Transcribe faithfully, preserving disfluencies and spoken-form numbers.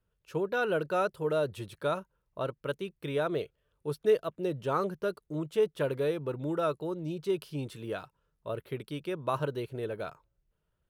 छोटा लड़का थोड़ा झिझका, और प्रतिक्रिया में, उसने अपने जांघ तक ऊंचे चढ़ गये बरमूडा को नीचे खींच लिया, और खिड़की के बाहर देखने लगा.